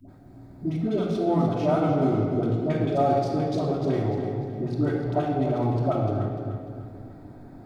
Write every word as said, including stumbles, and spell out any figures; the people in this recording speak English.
He could have sworn that Shadow moved when his empty eyes fixed on the table, his grip tightening on his gun.